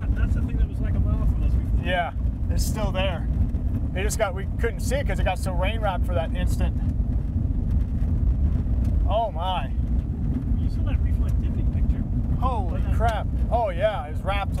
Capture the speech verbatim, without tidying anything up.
That's the thing that was like a mile from us before. Yeah, it's still there. It just got, we couldn't see it because it got so rain wrapped for that instant. Oh my. You saw that reflectivity picture. Holy crap. Oh yeah, it was wrapped